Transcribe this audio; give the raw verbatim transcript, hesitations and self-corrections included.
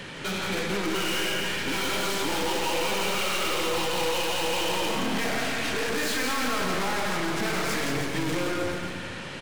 This phenomenon of icon and tendency is